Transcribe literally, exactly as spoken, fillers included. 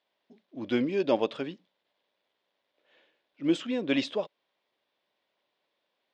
ou de mieux dans votre vie? Je me souviens de l'histoire